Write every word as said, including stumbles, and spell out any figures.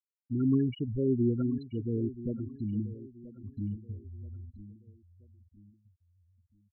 Memories of all the events of old seventeen